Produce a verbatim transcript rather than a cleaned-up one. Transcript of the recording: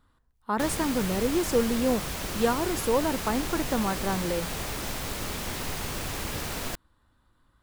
அரசாங்கம் நிறைய சொல்லியும் யாரும் சோலார் பயன்படுத்த மாட்றாங்களே.